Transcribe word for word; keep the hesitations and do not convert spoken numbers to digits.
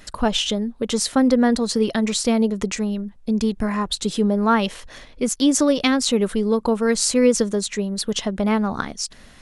question, which is fundamental to the understanding of the dream, indeed perhaps to human life, is easily answered if we look over a series of those dreams which have been analyzed.